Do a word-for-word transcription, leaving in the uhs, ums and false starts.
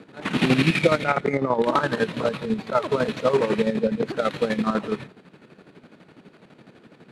When you start not being online as much and start playing solo games, I just start playing Naruto.